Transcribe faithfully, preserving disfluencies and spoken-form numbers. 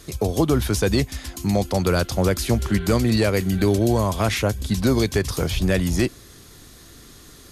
Rodolphe Sadé. Montant de la transaction, plus d'un milliard et demi d'euros, un rachat qui devrait être finalisé